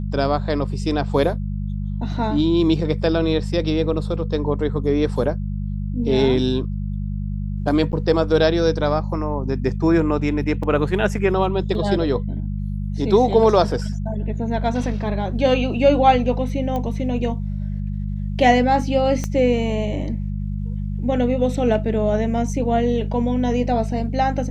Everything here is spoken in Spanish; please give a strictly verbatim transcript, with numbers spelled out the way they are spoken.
trabaja en oficina afuera. Ajá. Y mi hija que está en la universidad, que vive con nosotros, tengo otro hijo que vive fuera. El, también por temas de horario de trabajo, no, de, de estudios, no tiene tiempo para cocinar, así que normalmente claro, cocino yo. Claro. ¿Y sí, tú sí, cómo lo haces? El que está en la casa se encarga. Yo, yo, yo igual, yo cocino, cocino yo. Que además yo, este... Bueno, vivo sola, pero además igual como una dieta basada en plantas,